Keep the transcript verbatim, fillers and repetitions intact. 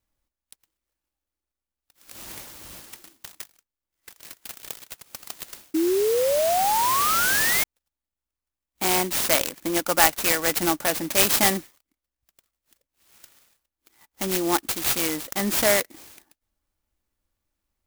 And save. Then you'll go back to your original presentation. And you want to choose Insert,